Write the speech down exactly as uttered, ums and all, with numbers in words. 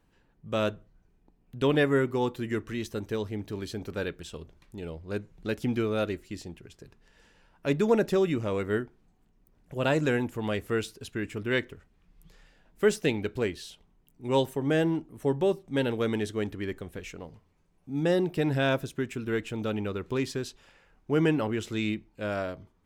but don't ever go to your priest and tell him to listen to that episode. You know, let let him do that if he's interested. I do want to tell you, however, what I learned from my first spiritual director. First thing, the place. Well, for men, for both men and women, is going to be the confessional. Men can have a spiritual direction done in other places. Women, obviously, uh,